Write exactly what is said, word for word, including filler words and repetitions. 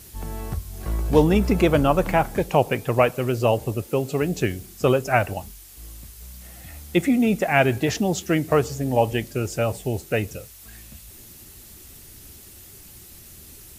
We'll need to give another Kafka topic to write the result of the filter into, so let's add one. If you need to add additional stream processing logic to the Salesforce data,